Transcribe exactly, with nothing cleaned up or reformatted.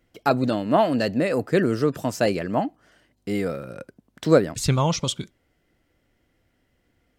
À bout d'un moment, on admet, ok, le jeu prend ça également, et euh, tout va bien. C'est marrant, je pense que